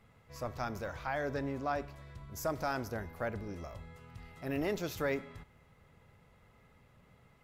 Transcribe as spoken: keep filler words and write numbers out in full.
Sometimes they're higher than you'd like, and sometimes they're incredibly low. And an interest rate